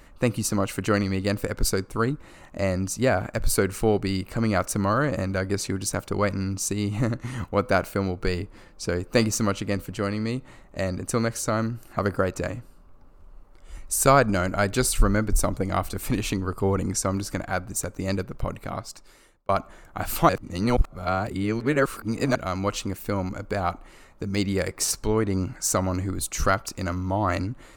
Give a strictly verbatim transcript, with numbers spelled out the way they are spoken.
Thank you so much for joining me again for episode three. And yeah, episode four will be coming out tomorrow, and I guess you'll just have to wait and see what that film will be. So thank you so much again for joining me, and until next time, have a great day. Side note, I just remembered something after finishing recording, so I'm just going to add this at the end of the podcast. But I find I'm watching a film about the media exploiting someone who was trapped in a mine